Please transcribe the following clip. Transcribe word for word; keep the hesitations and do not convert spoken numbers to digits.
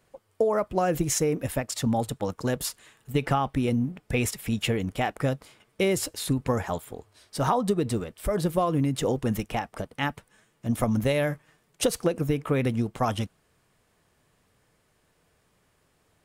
or apply the same effects to multiple clips, the copy and paste feature in CapCut is super helpful. So how do we do it? First of all, you need to open the CapCut app, and from there, just click the create a new project.